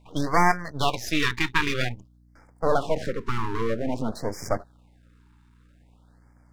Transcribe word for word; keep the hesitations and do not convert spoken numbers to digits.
Iván García. ¿Qué tal, Iván? Hola, Jorge, ¿qué tal? Eh, buenas noches.